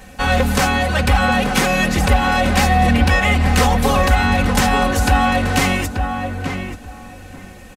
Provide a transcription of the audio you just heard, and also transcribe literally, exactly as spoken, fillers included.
I felt like I could just die any minute. Go for it.